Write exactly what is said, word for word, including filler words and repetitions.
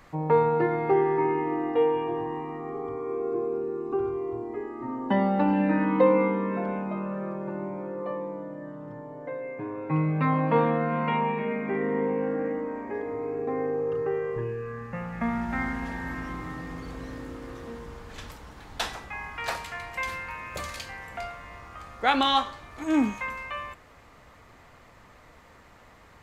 Grandma! Mm.